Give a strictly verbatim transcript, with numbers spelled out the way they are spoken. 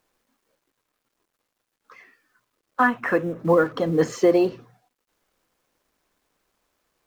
I couldn't work in the city.